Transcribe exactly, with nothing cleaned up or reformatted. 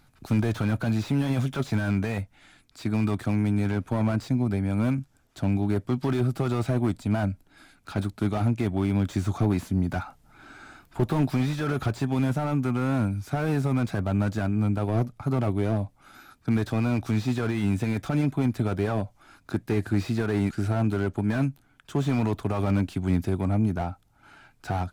군대 전역한 지 십 년이 훌쩍 지났는데 지금도 경민이를 포함한 친구 네 명은 전국에 뿔뿔이 흩어져 살고 있지만 가족들과 함께 모임을 지속하고 있습니다. 보통 군 시절을 같이 보낸 사람들은 사회에서는 잘 만나지 않는다고 하, 하더라고요. 근데 저는 군 시절이 인생의 터닝포인트가 되어 그때 그 시절의 그 사람들을 보면 초심으로 돌아가는 기분이 들곤 합니다. 자,